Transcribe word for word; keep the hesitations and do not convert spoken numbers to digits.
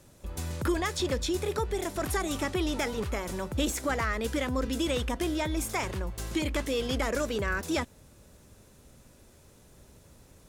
Con acido citrico per rafforzare i capelli dall'interno e squalane per ammorbidire i capelli all'esterno. Per capelli da rovinati a...